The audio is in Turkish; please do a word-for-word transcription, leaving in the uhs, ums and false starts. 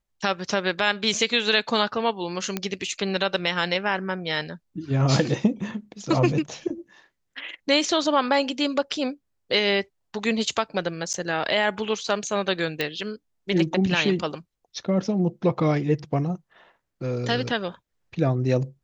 Tabii tabii, ben bin sekiz yüz liraya konaklama bulmuşum. Gidip üç bin lira da meyhaneye vermem yani. Yani bir zahmet. Neyse, o zaman ben gideyim bakayım. Ee, bugün hiç bakmadım mesela. Eğer bulursam sana da gönderirim. Birlikte Uygun bir plan şey yapalım. çıkarsa mutlaka ilet bana. Ee, Tabii tabii. Planlayalım.